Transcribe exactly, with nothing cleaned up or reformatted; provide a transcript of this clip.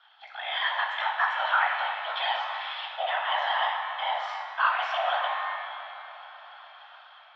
Yeah, that's the, that's the hard thing because, you know, as a, as obviously one of the